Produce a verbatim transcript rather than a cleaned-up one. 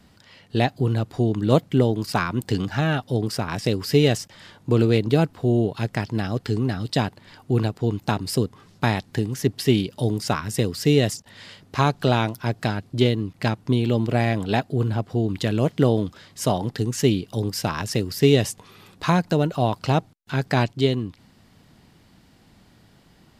และอุณหภูมิลดลง สามถึงห้า องศาเซลเซียสบริเวณยอดภูอากาศหนาวถึงหนาวจัดอุณหภูมิต่ำสุด แปดถึงสิบสี่ องศาเซลเซียสภาคกลางอากาศเย็นกับมีลมแรงและอุณหภูมิจะลดลง สองถึงสี่ องศาเซลเซียสภาคตะวันออกครับอากาศเย็น